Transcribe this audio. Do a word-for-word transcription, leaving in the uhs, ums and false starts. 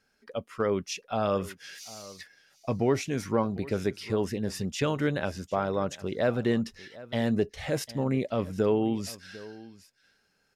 approach of, of abortion is wrong because it kills innocent children, as is biologically evident, and the testimony of those